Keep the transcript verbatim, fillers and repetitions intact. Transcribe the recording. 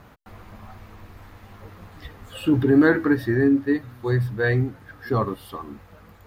Su primer presidente fue Sveinn Björnsson.